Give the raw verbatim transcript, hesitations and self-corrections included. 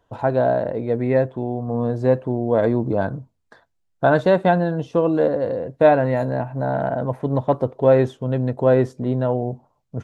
وحاجة إيجابيات ومميزات وعيوب يعني. فأنا شايف يعني إن الشغل فعلا يعني إحنا المفروض نخطط كويس ونبني كويس لينا، و